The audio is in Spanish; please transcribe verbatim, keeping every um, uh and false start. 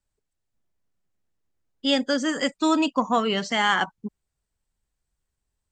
Y entonces es tu único hobby, o sea,